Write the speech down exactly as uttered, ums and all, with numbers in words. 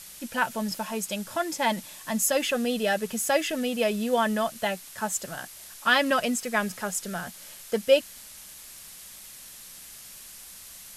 platforms for hosting content and social media, because social media, you are not their customer. I'm not Instagram's customer. The big